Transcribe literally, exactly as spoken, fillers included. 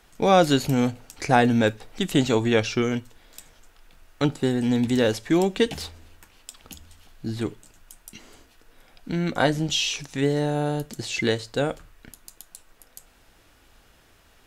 Oh, es ist eine kleine Map. Die finde ich auch wieder schön. Und wir nehmen wieder das Pyro-Kit. So. Hm, Eisenschwert ist schlechter.